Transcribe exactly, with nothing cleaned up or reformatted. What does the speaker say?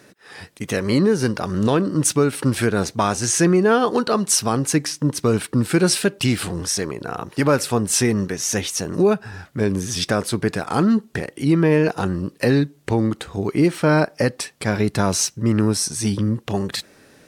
Die Termine sind am neunten zwölften für das Basisseminar und am zwanzigsten zwölften für das Vertiefungsseminar. Jeweils von zehn bis sechzehn Uhr. Melden Sie sich dazu bitte an per E-Mail an l punkt hoefer at caritas Bindestrich siegen punkt de.